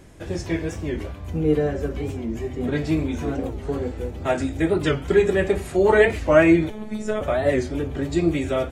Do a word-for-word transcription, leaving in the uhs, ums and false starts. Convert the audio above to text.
अच्छा स्टेटस की है मेरा एज अ ब्रिजिंग वीजा थे ब्रिजिंग वीजा हाँ जी देखो जब प्रीत ने थे फोर एट फाइव वीजा आया इसमें ब्रिजिंग वीजा